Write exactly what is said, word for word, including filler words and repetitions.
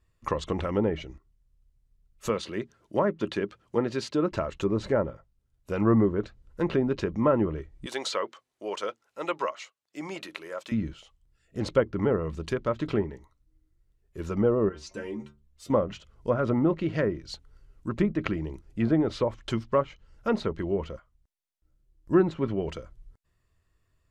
Cross-contamination. Firstly, wipe the tip when it is still attached to the scanner. Then remove it and clean the tip manually using soap, water and a brush immediately after use. Inspect the mirror of the tip after cleaning. If the mirror is stained, smudged or has a milky haze, repeat the cleaning using a soft toothbrush and soapy water. Rinse with water.